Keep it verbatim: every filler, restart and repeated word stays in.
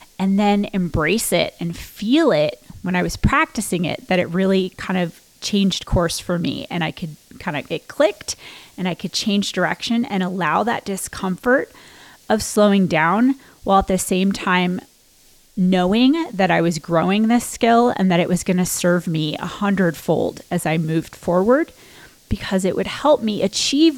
and then embrace it and feel it when I was practicing it, that it really kind of changed course for me, and I could kind of, it clicked and I could change direction and allow that discomfort of slowing down while at the same time knowing that I was growing this skill and that it was going to serve me a hundredfold as I moved forward, because it would help me achieve